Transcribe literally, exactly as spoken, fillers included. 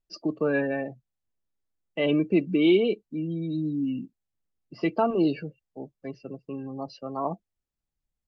Escuto é, é M P B e, e sertanejo, tipo, pensando assim no nacional.